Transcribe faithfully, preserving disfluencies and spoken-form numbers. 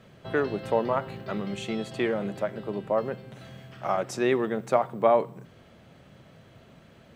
With Tormach. I'm a machinist here on the technical department. Uh, today we're going to talk about